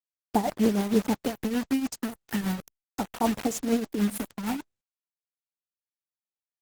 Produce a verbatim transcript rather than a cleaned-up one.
but you know, you have the ability to uh, accomplish many things at once.